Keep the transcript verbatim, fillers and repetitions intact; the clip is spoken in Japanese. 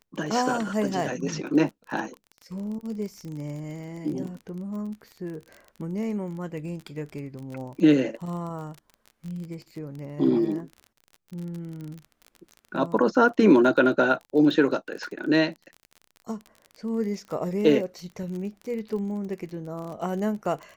大スターああ、だった時はいはい。代ですよね。はい。そうですね。いや、うん、トム・ハンクスもね、今もまだ元気だけれども、ええ、はい、いいですようん。ね。うん、アポロまじゅうさんもなかなか面白かったですけどね。あ、あ、そうですか。あれ、ええ、私多分見てると思うんだけどな。あ、なんか、